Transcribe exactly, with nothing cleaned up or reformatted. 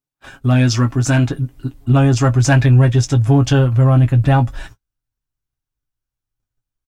Lawyers, represent, lawyers representing registered voter Veronica Delp